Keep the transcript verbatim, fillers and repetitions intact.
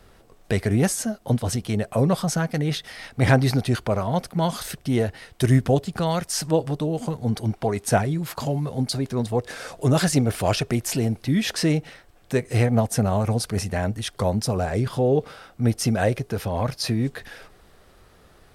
begrüßen. Und was ich Ihnen auch noch sagen kann, ist, wir haben uns natürlich parat gemacht für die drei Bodyguards, die hier kommen und, und Polizeiaufkommen und so weiter und so fort. Und nachher sind wir fast ein bisschen enttäuscht gewesen. Der Herr Nationalratspräsident ist ganz allein gekommen mit seinem eigenen Fahrzeug.